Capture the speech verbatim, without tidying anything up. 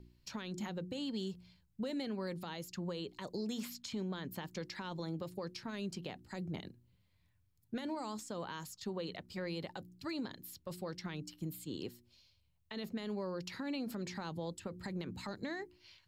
trying to have a baby, women were advised to wait at least two months after traveling before trying to get pregnant. Men were also asked to wait a period of three months before trying to conceive. And if men were returning from travel to a pregnant partner,